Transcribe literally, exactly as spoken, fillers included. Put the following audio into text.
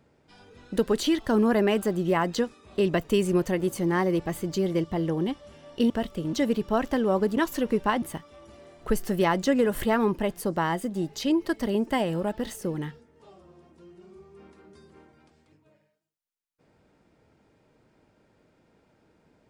Dopo circa un'ora e mezza di viaggio e il battesimo tradizionale dei passeggeri del pallone, il parcheggio vi riporta al luogo di nostra equipaggia. Questo viaggio glielo offriamo a un prezzo base di centotrenta euro a persona.